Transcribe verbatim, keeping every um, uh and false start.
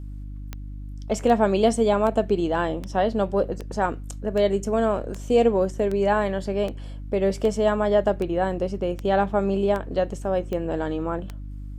Es que la familia se llama Tapiridae, ¿sabes? No puede, o sea, te podrías dicho, bueno, ciervo, cervidae, no sé qué, pero es que se llama ya Tapiridae, entonces si te decía la familia, ya te estaba diciendo el animal.